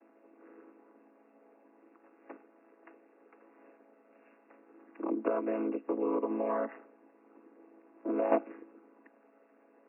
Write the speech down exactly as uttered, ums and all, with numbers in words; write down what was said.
I'll dub in just a little more of that.